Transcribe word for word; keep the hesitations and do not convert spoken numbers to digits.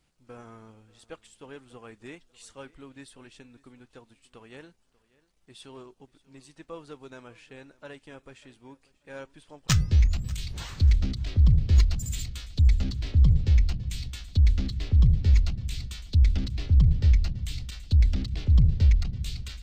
Ben, j'espère que ce tutoriel vous aura aidé, qui sera uploadé sur les chaînes communautaires de tutoriels. Et sur, euh, n'hésitez pas à vous abonner à ma chaîne, à liker ma page Facebook et à la plus prendre.